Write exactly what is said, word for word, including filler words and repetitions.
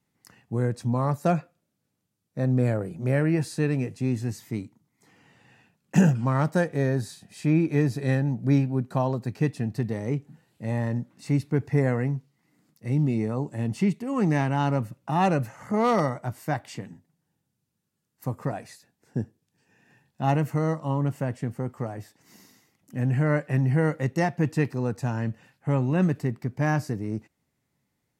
where it's Martha and Mary. Mary is sitting at Jesus' feet. Martha is, she is in, we would call it the kitchen today, and she's preparing a meal, and she's doing that out of, out of her affection for Christ. Out of her own affection for Christ. And her, and her, at that particular time, her limited capacity,